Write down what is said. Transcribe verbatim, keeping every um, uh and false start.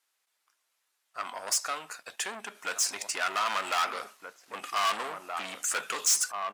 Am Ausgang ertönte plötzlich die Alarmanlage, und Arno blieb verdutzt